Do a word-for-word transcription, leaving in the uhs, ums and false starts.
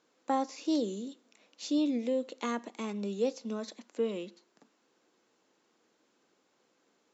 But he, she looked up and yet not afraid.